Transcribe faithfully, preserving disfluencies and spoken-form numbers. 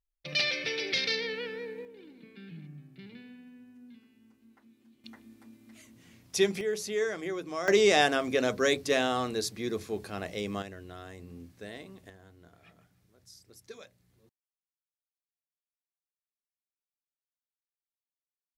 Tim Pierce here. I'm here with Marty, and I'm going to break down this beautiful kind of A minor nine thing, and uh, let's let's do it.